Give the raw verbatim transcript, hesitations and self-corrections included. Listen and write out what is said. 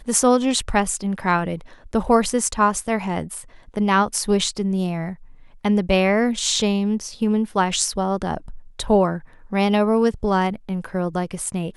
The soldiers pressed and crowded, the horses tossed their heads, the knout swished in the air, and the bare, shamed human flesh swelled up, tore, ran over with blood, and curled like a snake.